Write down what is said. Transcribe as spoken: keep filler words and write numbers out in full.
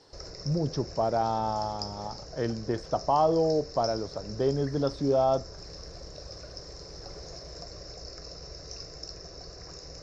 mucho para el destapado, para los andenes de la ciudad.